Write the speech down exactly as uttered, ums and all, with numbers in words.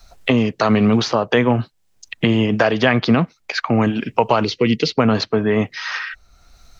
Eh, también me gustaba Tego, eh, Daddy Yankee, ¿no? Que es como el, el papá de los pollitos. Bueno, después de,